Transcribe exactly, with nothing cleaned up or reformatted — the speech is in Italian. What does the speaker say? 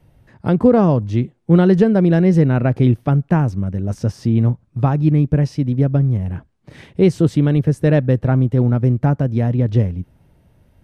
Ancora oggi, una leggenda milanese narra che il fantasma dell'assassino vaghi nei pressi di via Bagnera. Esso si manifesterebbe tramite una ventata di aria gelida.